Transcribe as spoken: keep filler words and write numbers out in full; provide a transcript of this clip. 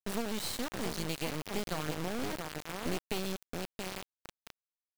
L'évolution des inégalités dans le monde, les pays